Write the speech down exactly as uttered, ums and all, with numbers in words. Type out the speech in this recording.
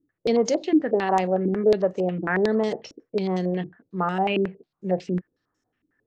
In addition to that, I remember that the environment in my nursing